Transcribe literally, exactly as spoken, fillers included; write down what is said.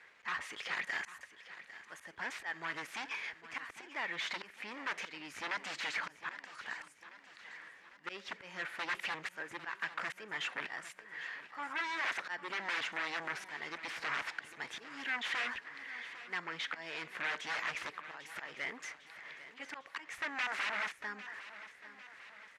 تحصیل کرده است و سپس در مهندسی به تحصیل در رشته فیلم و تلویزیون و دیجیتال پرداخته است. وی که به حرفه فیلمسازی و عکاسی مشغول است، کارهایی از قبیل مجموعه مستند بیست و هفت قسمتی ایران شهر، نمایشگاه انفرادی عکس کرای سایلنت، کتاب عکس منظر هستم